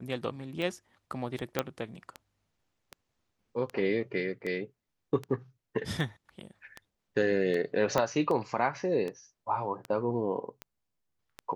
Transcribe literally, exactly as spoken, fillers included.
Mundial dos mil diez como director técnico. Ok, ok, ok. Bien. Eh, o sea, así con frases, wow, está como,